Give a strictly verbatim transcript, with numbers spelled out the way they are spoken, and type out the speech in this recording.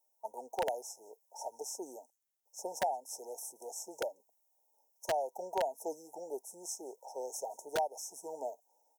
广东过来时很不适应，身上起了许多湿疹。在公馆做义工的居士和想出家的师兄们